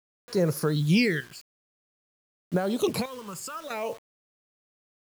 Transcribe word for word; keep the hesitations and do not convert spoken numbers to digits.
for years. Now, you can call him a sellout,